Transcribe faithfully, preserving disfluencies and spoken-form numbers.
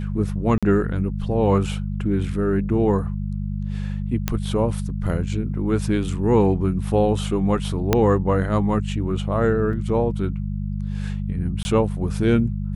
with wonder and applause to his very door. He puts off the pageant with his robe and falls so much the lower by how much he was higher exalted. In himself within,